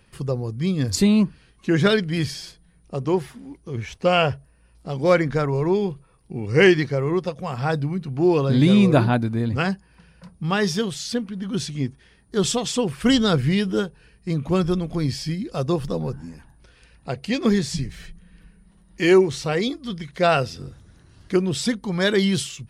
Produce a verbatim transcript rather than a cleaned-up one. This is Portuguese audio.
da modinha. Sim. Que eu já lhe disse, Adolfo está agora em Caruaru, o rei de Caruaru está com uma rádio muito boa lá em Caruaru. Linda a rádio dele. Né? Mas eu sempre digo o seguinte, eu só sofri na vida enquanto eu não conheci Adolfo da Modinha. Aqui no Recife, eu saindo de casa, que eu não sei como era isso,